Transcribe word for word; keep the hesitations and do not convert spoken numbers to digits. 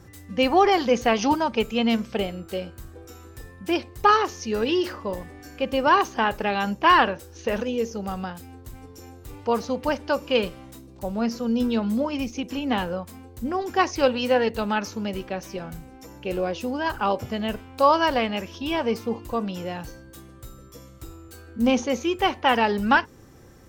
Devora el desayuno que tiene enfrente. Despacio, hijo, que te vas a atragantar, se ríe su mamá. Por supuesto que, como es un niño muy disciplinado, nunca se olvida de tomar su medicación, que lo ayuda a obtener toda la energía de sus comidas. Necesita estar al máximo